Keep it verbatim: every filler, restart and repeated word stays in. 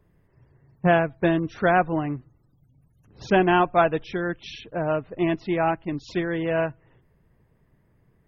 have been traveling, sent out by the church of Antioch in Syria